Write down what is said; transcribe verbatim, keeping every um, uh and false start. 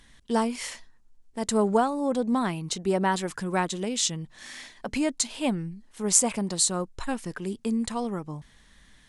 Life, that to a well-ordered mind should be a matter of congratulation, appeared to him, for a second or so, perfectly intolerable.